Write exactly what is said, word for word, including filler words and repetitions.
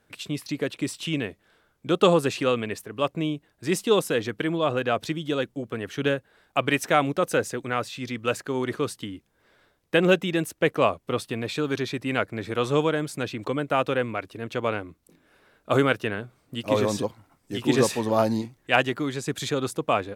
Akční stříkačky z Číny. Do toho zešílel ministr Blatný, zjistilo se, že primula hledá přivýdělek úplně všude a britská mutace se u nás šíří bleskovou rychlostí. Tenhle týden z pekla prostě nešel vyřešit jinak než rozhovorem s naším komentátorem Martinem Čabanem. Ahoj Martine, díky, Ahoj, že jsi... Děkuji za pozvání. Já děkuji, že jsi přišel do stopáže.